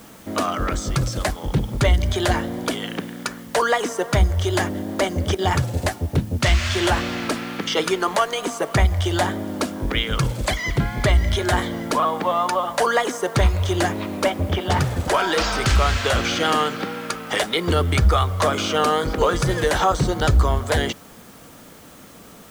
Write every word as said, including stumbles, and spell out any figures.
Paracetamol. Painkiller. Yeah. All is a painkiller. Painkiller. Painkiller. Sure you know money is a painkiller. Real. Painkiller. Whoa, whoa, whoa. All is a painkiller. Painkiller. Quality conduction. And it no be concussion. Boys in the house in a convention.